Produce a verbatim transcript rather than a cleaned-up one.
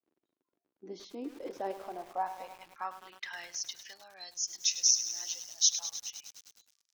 The shape is iconographic and probably ties to Filaret's interest in magic and astrology.